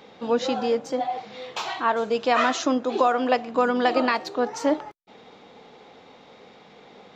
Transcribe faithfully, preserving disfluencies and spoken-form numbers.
বসিয়ে দিয়েছে। আর ওদিকে আমার শুন্টু গরম লাগে গরম লাগে নাচ করছে।